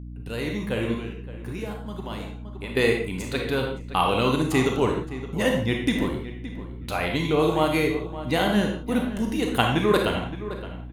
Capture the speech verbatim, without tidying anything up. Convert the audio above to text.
Driving കഴിവുകൾ ക്രിയാത്മകമായി എന്റെ ഇൻസ്ട്രക്ടർ അവലോകനം ചെയ്തപ്പോൾ ഞാൻ ഞെട്ടിപ്പോയി. ഡ്രൈവിംഗ് ലോകമാകെ ഞാൻ ഒരു പുതിയ കണ്ണിലൂടെ കണ്ടു.